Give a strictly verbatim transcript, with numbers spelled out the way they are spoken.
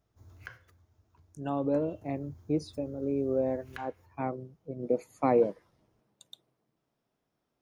Noble and his family were not harmed in the fire.